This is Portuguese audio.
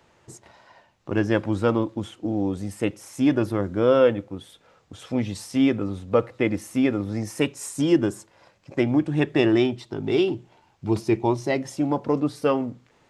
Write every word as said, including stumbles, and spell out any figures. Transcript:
por exemplo, usando os, os inseticidas orgânicos, os fungicidas, os bactericidas, os inseticidas, que tem muito repelente também, você consegue sim uma produção